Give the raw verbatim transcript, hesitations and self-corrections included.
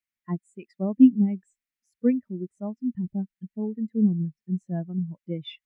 Add six well-beaten eggs, sprinkle with salt and pepper, and fold into an omelette and serve on a hot dish.